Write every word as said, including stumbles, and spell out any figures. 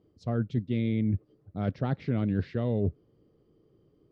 it's hard to gain uh, traction on your show